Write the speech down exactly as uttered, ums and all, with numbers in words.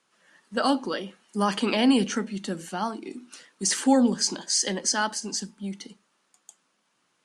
The ugly, lacking any attributive value, was formlessness in its absence of beauty.